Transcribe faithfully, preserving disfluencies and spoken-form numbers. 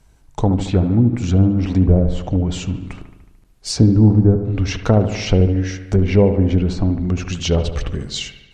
como se há muitos anos lidasse com o assunto. Sem dúvida, um dos casos sérios da jovem geração de músicos de jazz portugueses.